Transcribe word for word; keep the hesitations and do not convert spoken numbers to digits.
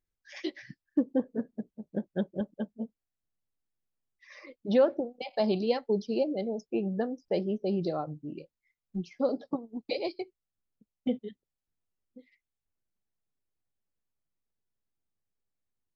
जो तुमने पहेलियां पूछी है मैंने उसके एकदम सही सही जवाब दिए। जो तुमने